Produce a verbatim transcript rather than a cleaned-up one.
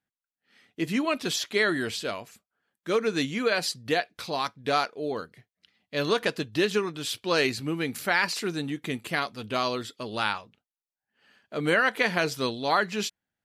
If you want to scare yourself, go to the U S debt clock dot org and look at the digital displays moving faster than you can count the dollars allowed. America has the largest